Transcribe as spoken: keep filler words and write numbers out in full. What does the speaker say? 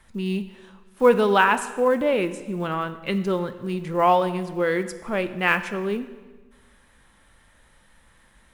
Me, for the last four days, he went on, indolently drawling his words quite naturally.